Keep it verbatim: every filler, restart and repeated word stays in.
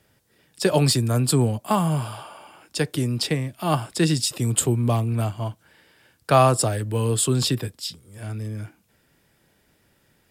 这王姓男子哦啊，遮金青啊，这是一场春梦啦吼，家财无损失的钱安尼啊。